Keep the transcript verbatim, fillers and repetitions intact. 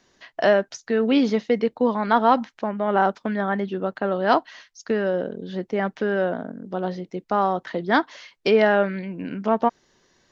Euh, parce que oui, j'ai fait des cours en arabe pendant la première année du baccalauréat, parce que euh, j'étais un peu, euh, voilà, j'étais pas très bien. Et euh,